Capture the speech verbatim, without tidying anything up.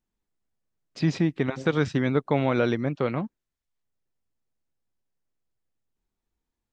Sí, sí, que no estés recibiendo como el alimento, ¿no?